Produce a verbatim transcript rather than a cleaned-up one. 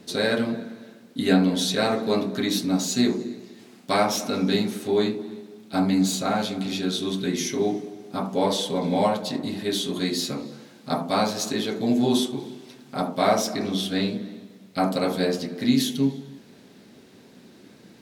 trouxeram e anunciaram quando Cristo nasceu, paz também foi a mensagem que Jesus deixou após sua morte e ressurreição. A paz esteja convosco, a paz que nos vem através de Cristo